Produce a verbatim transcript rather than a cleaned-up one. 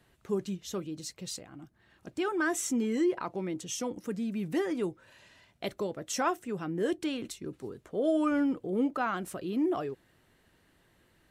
på de sovjetiske kaserner. Og det er jo en meget snedig argumentation, fordi vi ved jo, at Gorbatjov jo har meddelt jo både Polen, Ungarn forinden og jo